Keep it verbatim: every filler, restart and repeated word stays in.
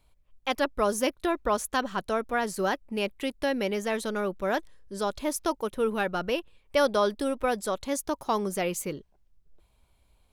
এটা প্ৰজেক্টৰ প্ৰস্তাৱ হাতৰ পৰা যোৱাত নেতৃত্বই মেনেজাৰজনৰ ওপৰত যথেষ্ট কঠোৰ হোৱাৰ বাবে তেওঁ দলটোৰ ওপৰত যথেষ্ট খং উজাৰিছিল।